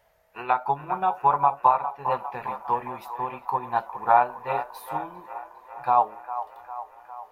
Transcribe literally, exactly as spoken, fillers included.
La comuna forma parte del territorio histórico y natural de Sundgau.